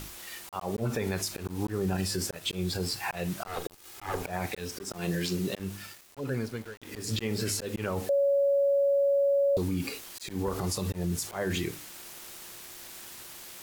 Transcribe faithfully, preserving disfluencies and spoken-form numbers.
Uh, one thing that's been really nice is that James has had uh, our back as designers, and, and one thing that's been great is James has said, you know, a week to work on something that inspires you.